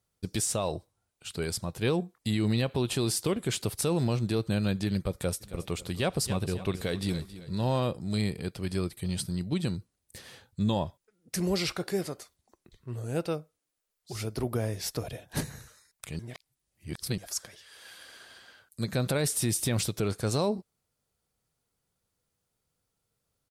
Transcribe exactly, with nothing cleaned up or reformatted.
записал, что я смотрел, и у меня получилось столько, что в целом можно делать, наверное, отдельный подкаст про то, что я посмотрел я только один. Но мы этого делать, конечно, не будем. Но... Ты можешь как этот. Но это уже другая история. Невской. На контрасте с тем, что ты рассказал,